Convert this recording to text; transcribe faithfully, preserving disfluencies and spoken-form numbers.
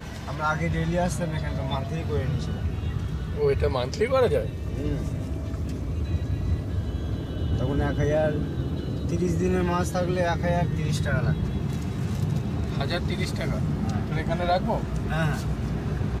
আমরা আগে ডেইলি আসতাম এখানে, তো মান্থলি করে নিয়েছিলাম। ও এটা মান্থলি করা যায়? হুম, তখন এক হাজার তিরিশ দিনের মাছ থাকলে এক হাজার তিরিশ টাকা লাগবে। হাজার তিরিশ টাকা? এখানে রাখবো? হ্যাঁ।